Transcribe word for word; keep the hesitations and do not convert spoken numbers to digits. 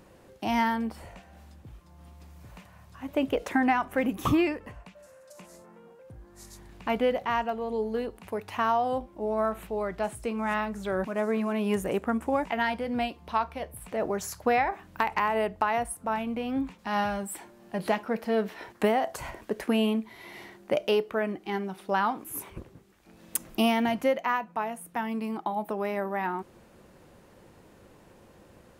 And I think it turned out pretty cute. I did add a little loop for towel or for dusting rags or whatever you want to use the apron for. And I did make pockets that were square. I added bias binding as a decorative bit between the apron and the flounce. And I did add bias binding all the way around.